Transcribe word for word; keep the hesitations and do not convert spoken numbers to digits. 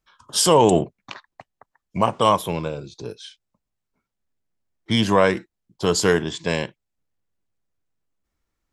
So my thoughts on that is this. He's right to a certain extent.